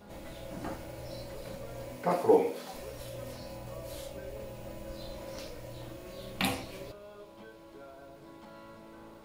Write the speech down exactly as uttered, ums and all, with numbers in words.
Tá pronto.